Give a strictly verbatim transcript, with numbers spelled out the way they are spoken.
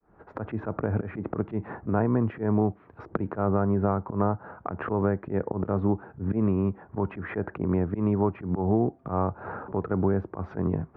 Stačí sa prehrešiť proti najmenšiemu z prikázaní zákona a človek je odrazu vinný voči všetkým. Je vinný voči Bohu a potrebuje spasenie.